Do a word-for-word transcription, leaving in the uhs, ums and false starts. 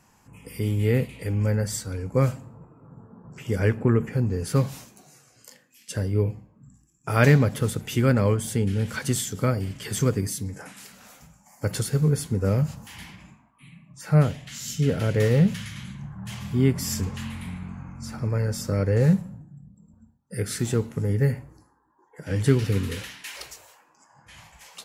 A의 n-r과 B R꼴로 표현돼서 자, 요 R에 맞춰서 B가 나올 수 있는 가지수가 이 개수가 되겠습니다. 맞춰서 해보겠습니다. 사 씨 R에 이 엑스 사 마이너스 R에 X제곱분의 일에 R제곱 되겠네요.